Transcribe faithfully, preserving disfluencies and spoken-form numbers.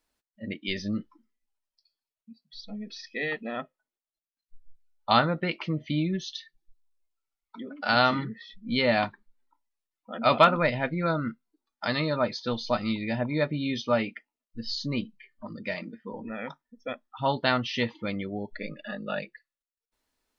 and it isn't. I get scared now. I'm a bit confused. You're um, confused. Yeah. Oh, by the way, have you um? I know you're like still slightly new. Have you ever used like the sneak on the game before? No. What's that? Hold down shift when you're walking and like